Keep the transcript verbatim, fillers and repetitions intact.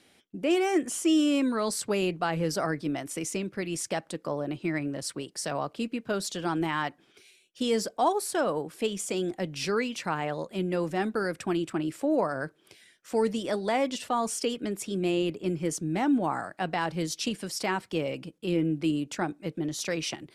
They didn't seem real swayed by his arguments. They seem pretty skeptical in a hearing this week. So I'll keep you posted on that. He is also facing a jury trial in November of twenty twenty-four for the alleged false statements he made in his memoir about his chief of staff gig in the Trump administration.